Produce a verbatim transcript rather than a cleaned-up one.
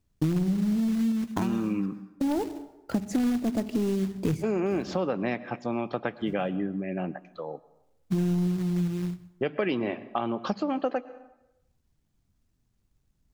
うーん、あ、うん。カツオのたたきですうか？んうん、そうだね。カツオのたたきが有名なんだけど、うーん。やっぱりね、あの、カツオのたたき